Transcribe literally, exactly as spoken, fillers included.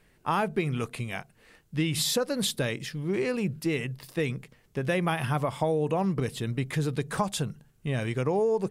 I've been looking at, the southern states really did think that they might have a hold on Britain because of the cotton. You know, you got all the